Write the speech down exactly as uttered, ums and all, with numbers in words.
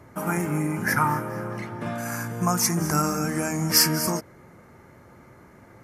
会遇上冒险的人是否